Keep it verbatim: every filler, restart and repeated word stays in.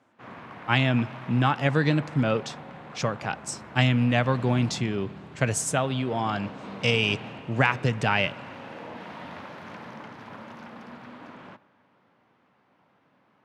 I am not ever going to promote shortcuts. I am never going to try to sell you on a rapid diet.